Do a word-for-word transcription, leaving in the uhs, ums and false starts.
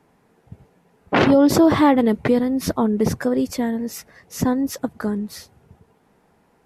He also had an appearance on Discovery Channel's "Sons of Guns".